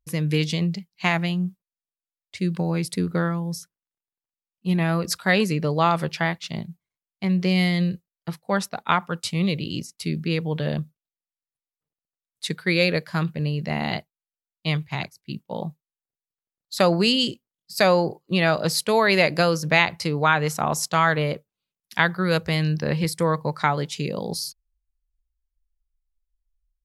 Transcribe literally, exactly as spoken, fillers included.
envisioned having two boys, two girls. You know, it's crazy, the law of attraction. And then, of course, the opportunities to be able to, to create a company that impacts people. So we, so, you know, a story that goes back to why this all started. I grew up in the historical College Hills.